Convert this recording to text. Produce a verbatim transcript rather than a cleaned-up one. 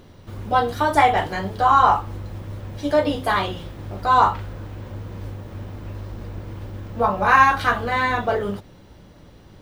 บอลเข้าใจแบบนั้นก็พี่ก็ดีใจแล้วก็หวังว่าครั้งหน้าบอลลูน